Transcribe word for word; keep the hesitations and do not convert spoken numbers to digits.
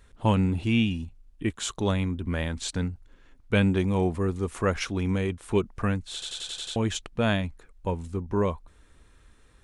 "Hun-hee!" exclaimed Manston, bending over the freshly made footprints on the moist bank of the brook.